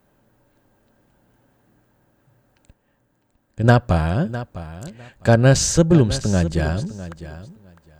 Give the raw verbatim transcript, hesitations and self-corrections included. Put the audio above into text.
Kenapa? Kenapa? Karena sebelum setengah jam,